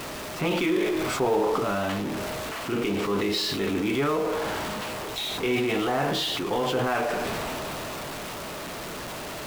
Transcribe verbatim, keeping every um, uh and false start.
Thank you for uh, looking for this little video. Avian Labs, you also have